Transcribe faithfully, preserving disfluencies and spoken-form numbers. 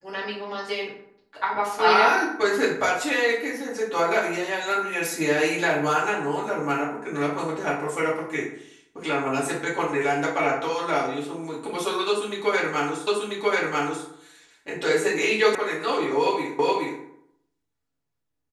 un amigo más de afuera. Ah, pues el parche que es el de toda la vida ya en la universidad y la hermana, ¿no? La hermana porque no la podemos dejar por fuera porque, porque la hermana siempre con él anda para todos lados. Ellos son muy, como son los dos únicos hermanos, dos únicos hermanos, entonces ella y yo con el novio, obvio, obvio.